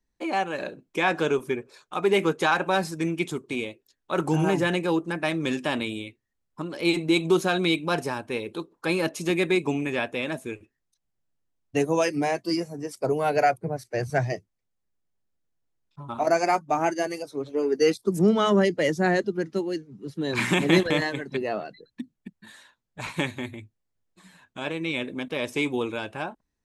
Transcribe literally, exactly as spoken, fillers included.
यार क्या करूँ फिर। अभी देखो चार पांच दिन की छुट्टी है और घूमने हाँ। जाने का उतना टाइम मिलता नहीं है। हम एक, एक दो साल में एक बार जाते हैं तो कहीं अच्छी जगह पे ही घूमने जाते हैं ना फिर। देखो भाई, मैं तो ये सजेस्ट करूंगा, अगर आपके पास पैसा है और हाँ। अगर आप बाहर जाने का सोच रहे हो विदेश, तो घूम आओ भाई। पैसा है तो फिर तो कोई उसमें मजे ही मजा है, फिर तो क्या बात है। अरे नहीं यार, मैं तो ऐसे ही बोल रहा था।